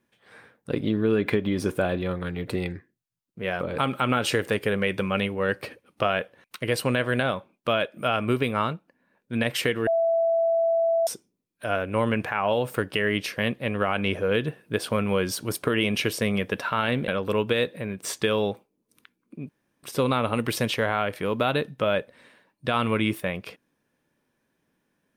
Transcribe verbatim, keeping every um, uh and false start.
Like, you really could use a Thad Young on your team. Yeah, but... I'm I'm not sure if they could have made the money work, but I guess we'll never know. But uh, moving on, the next trade we're uh, Norman Powell for Gary Trent and Rodney Hood. This one was was pretty interesting at the time, and a little bit, and it's still still not one hundred percent sure how I feel about it. But Don, what do you think?